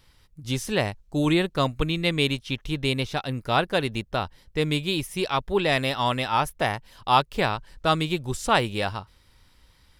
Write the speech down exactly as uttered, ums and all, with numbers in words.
जिसलै courier company ने मेरी चिट्ठी देने शा इन्कार करी दित्ता ते मिगी इस्सी आपूं लैने औने आस्तै आखेआ तां मिगी गुस्सा आई गेआ हा।